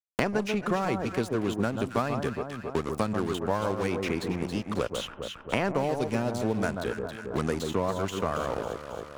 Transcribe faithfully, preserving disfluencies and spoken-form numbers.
And then she cried because there was none to find him, for the thunder was far away chasing the eclipse. And all the gods lamented when they saw her sorrow.